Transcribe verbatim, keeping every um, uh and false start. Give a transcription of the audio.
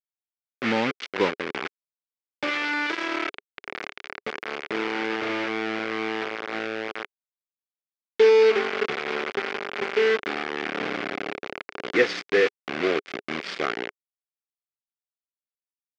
Mongo. Jeste moć pisanja.